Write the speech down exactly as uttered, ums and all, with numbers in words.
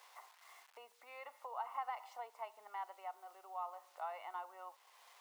These beautiful, I have actually taken them out of the oven a little while ago, and I will